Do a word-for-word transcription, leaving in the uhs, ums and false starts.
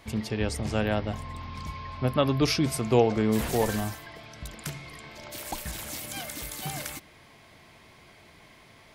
Интересно, заряда. Но это надо душиться долго и упорно.